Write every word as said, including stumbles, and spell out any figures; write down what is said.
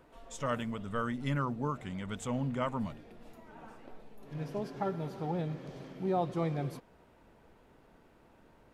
starting with the very inner working of its own government. And as those cardinals go in, we all join them.